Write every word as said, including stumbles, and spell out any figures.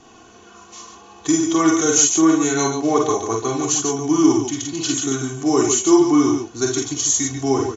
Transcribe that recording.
Ты только что не работал, потому что был технический сбой. Что был за технический сбой?